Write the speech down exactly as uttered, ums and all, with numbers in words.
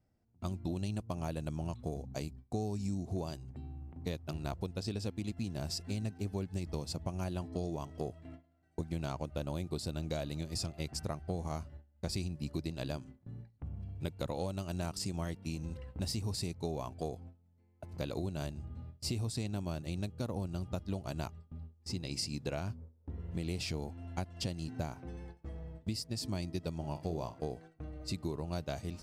Ang tunay na pangalan ng mga Ko ay Ko Yu Huan. Kaya't nang napunta sila sa Pilipinas eh nag-evolve na ito sa pangalang Ko Wang Ko. Huwag nyo na akong tanongin kung saan nanggaling yung isang extrang Ko ha, kasi hindi ko din alam. Nagkaroon ng anak si Martin na si Jose Ko Wang Ko. At kalaunan, si Jose naman ay nagkaroon ng tatlong anak, sina Isidra, Melesio at Chanita. Business-minded ang mga Ko Wang Ko. Siguro nga dahil